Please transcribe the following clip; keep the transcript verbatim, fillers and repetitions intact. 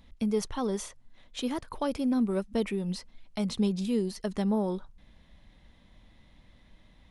In this palace she had quite a number of bedrooms and made use of them all.